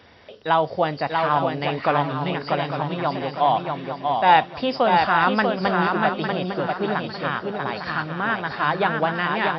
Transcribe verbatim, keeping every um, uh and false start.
เราควรจะทำในกรณีในกรณีเขาไม่ยอมยกออกแต่พี่ส่วนค้ามันมันมีอุบัติเหตุเกิดขึ้นหลังฉากหลายครั้งมากนะคะอย่างวันนั้นเนี่ย